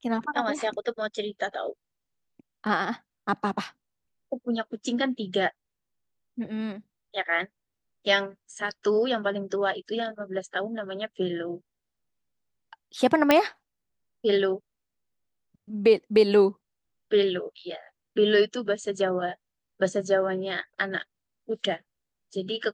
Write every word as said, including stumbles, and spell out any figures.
Kenapa? Tau gak sih, aku tuh mau cerita tau. Ah, apa-apa? Aku punya kucing kan tiga. Mm-mm. Ya kan? Yang satu, yang paling tua itu yang lima belas tahun namanya Belo. Siapa namanya? Belo. Be- Belo. Belo, iya. Belo itu bahasa Jawa. Bahasa Jawanya anak kuda. Jadi ke